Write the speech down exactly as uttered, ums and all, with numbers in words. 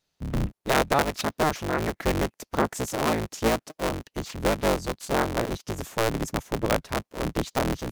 Ja, David, ich habe ja schon angekündigt, praxisorientiert und ich würde sozusagen, weil ich diese Folge diesmal vorbereitet habe und dich da nicht